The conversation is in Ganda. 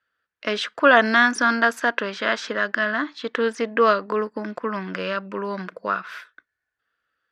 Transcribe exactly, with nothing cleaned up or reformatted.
Ekikula Nansonda ssatu ekya kiragala kituuziddwa waggulu ku nkulungo eya bbulu omukwafu.